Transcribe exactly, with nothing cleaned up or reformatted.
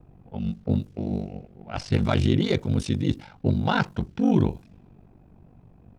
um, um, um, a selvageria, como se diz, o mato puro.